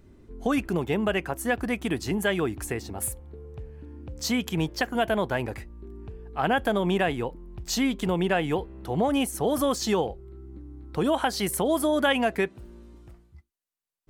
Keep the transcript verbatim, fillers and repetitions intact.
保育の現場で活躍できる人材を育成します。地域密着型の大学、あなたの未来を、地域の未来を共に創造しよう。豊橋創造大学。